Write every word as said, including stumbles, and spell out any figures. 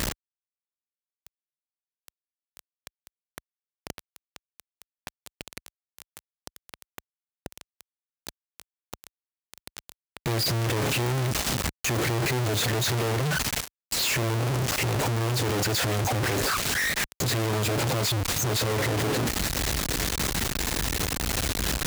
Esta religión, yo creo que no solo se logra si uno tiene como las horas de sueño completo. Si uno ya lo hace, no sabe completo.